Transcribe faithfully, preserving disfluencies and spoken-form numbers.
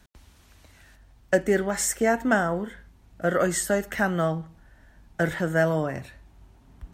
Y Dirwasgiad Mawr, yr Oesoedd Canol, y Rhyfel Oer.